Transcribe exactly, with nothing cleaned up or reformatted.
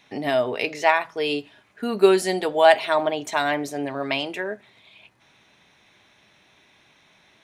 know exactly who goes into what, how many times, and the remainder.